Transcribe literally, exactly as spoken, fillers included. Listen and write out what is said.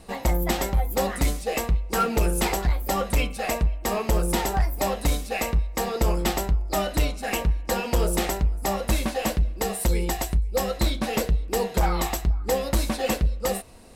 No D J, no music. No D J, no music. No D J, no no. No D J, no music. No D J, no sweet. No D J, no girl. No D J, no.